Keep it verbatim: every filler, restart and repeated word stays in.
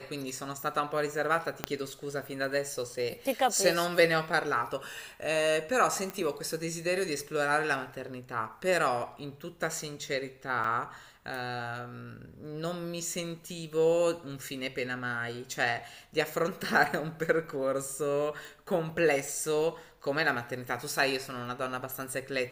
quindi sono stata un po' riservata, ti chiedo scusa fin da adesso se, se non ve ne ho parlato, eh, però sentivo questo desiderio di esplorare la maternità, però in tutta sincerità ehm, non mi sentivo un fine pena mai, cioè di affrontare un percorso complesso come la maternità. Tu sai, io sono una donna abbastanza eclettica,